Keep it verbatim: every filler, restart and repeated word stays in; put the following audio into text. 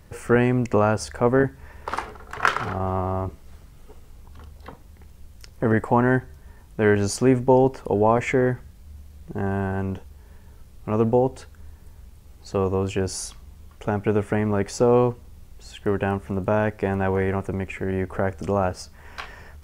Framed glass cover. Uh, every corner there's a sleeve bolt, a washer, and another bolt. So those just clamp to the frame like so, screw it down from the back, and that way you don't have to make sure you crack the glass.